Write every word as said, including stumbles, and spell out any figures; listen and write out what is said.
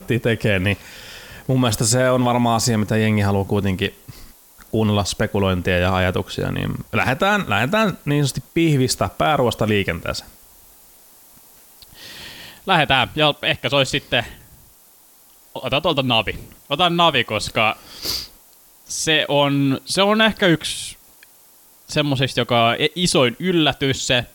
tekee, niin mun mielestä se on varmaan asia, mitä jengi haluaa kuitenkin kuunnella spekulointia ja ajatuksia, niin lähdetään, lähdetään niin sanotusti pihvistä pääruoasta liikenteeseen. Lähdetään, ja ehkä se olisi sitten, ota tuolta Navi. Otan Navi, koska se on, se on ehkä yksi semmosista, joka on isoin yllätys se,